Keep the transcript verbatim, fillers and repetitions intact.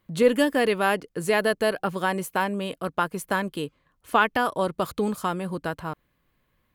جرگہ کا رواج زیادہ تر افغانستان میں اور پاکستان کے فاٹا اور پختونخوا میں ہوتا تھا ۔